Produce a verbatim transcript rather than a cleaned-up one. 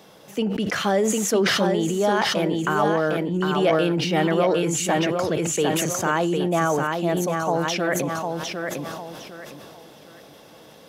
I think because think social because media social and media our and media our in general media is such a clickbait society now with cancel culture and culture and culture.